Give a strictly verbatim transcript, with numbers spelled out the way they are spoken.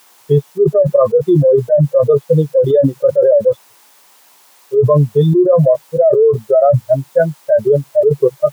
ବିସ୍ତୃତ ପ୍ରଗତି ମଇଦାନ ପ୍ରଦର୍ଶନୀ ପଡ଼ିଆ ନିକଟରେ ଅବସ୍ଥିତ ଏବଂ ଦିଲ୍ଲୀର ମଥୁରା ରୋଡ ଦ୍ୱାରା ଧ୍ୟାନଚାନ୍ଦ ଷ୍ଟାଡିୟମ ଠାରୁ ପୃଥକ